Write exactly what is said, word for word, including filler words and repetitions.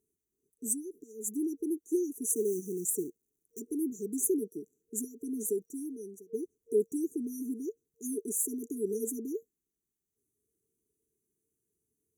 যোৱা পাঁচদিন আপুনি কিয় অফিচলৈ অহা নাছিল? আপুনি ভাবিছে নেকি যে আপুনি যেতিয়াই মন যাব তেতিয়াই সোমাই আহিব আৰু ইচ্ছামতে ওলাই যাব?